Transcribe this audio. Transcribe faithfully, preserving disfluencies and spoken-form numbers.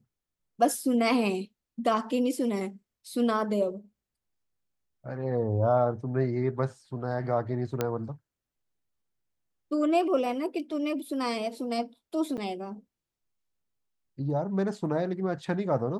बस सुना है, गा के नहीं सुना है, सुना दे अब। अरे यार, तुमने ये बस सुना है, गा के नहीं सुना है मतलब? तूने बोला ना कि तूने सुना है, सुना है, तू सुनाएगा। यार मैंने सुना है, लेकिन मैं अच्छा नहीं गाता ना।